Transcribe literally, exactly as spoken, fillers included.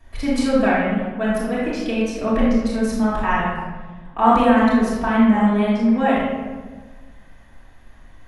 Put into a garden, whence a wicket gate opened into a small paddock. All beyond was fine metal land and wood.